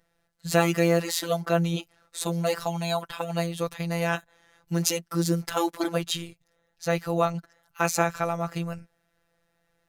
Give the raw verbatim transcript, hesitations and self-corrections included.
जायगायारि श्रीलंकानि संनाय खावनायाव थावनाय जथायनाया मोनसे गोजोनथाव फोरमायथि जायखौ आं आसा खालामाखैमोन।